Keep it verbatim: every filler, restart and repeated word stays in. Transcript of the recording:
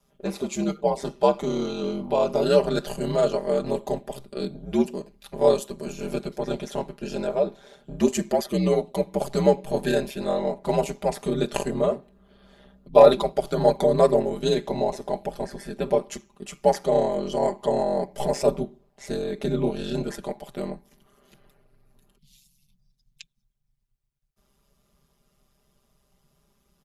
Est-ce que tu ne penses pas que, bah, d'ailleurs, l'être humain, genre, euh, nos comport- euh, d'où, voilà, je te- je vais te poser une question un peu plus générale. D'où tu penses que nos comportements proviennent finalement? Comment tu penses que l'être humain, bah, les comportements qu'on a dans nos vies et comment on se comporte en société, bah, tu, tu penses qu'on, genre, qu'on prend ça d'où? C'est, quelle est l'origine de ces comportements?